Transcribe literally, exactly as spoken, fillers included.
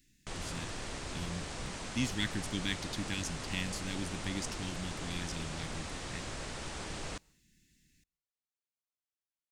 Um, these records go back to two thousand ten, so that was the biggest twelve-month rise on record.